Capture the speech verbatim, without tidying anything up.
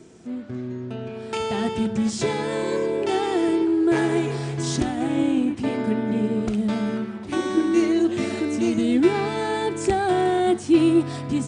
แต่เพียงที่ฉันนั้นไม่ใช่เพียงคนเดียวที่ได้รักเธอที่ที่